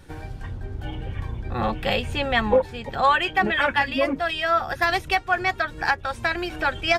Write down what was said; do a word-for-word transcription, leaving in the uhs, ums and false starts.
Ok, sí, mi amorcito. Ahorita me lo caliento yo. ¿Sabes qué? Ponme a, a tostar mis tortillas